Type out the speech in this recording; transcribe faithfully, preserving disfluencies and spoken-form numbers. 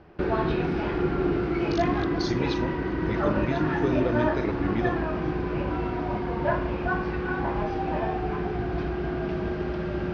Asimismo, el comunismo fue duramente reprimido.